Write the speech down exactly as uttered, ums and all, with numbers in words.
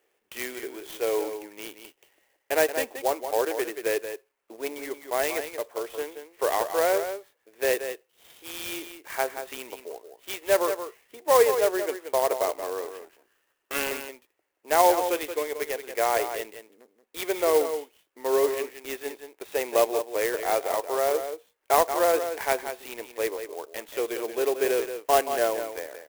do that was so unique. And I think one part of it is that when you're playing a person for Alcaraz that he hasn't seen before, he's never, he probably has never even thought about Moroz. And now all of a sudden he's going up against a guy, and even though Moroz isn't the same level of player as Alcaraz, Alcaraz hasn't seen him play before, and so there's a little bit of unknown there.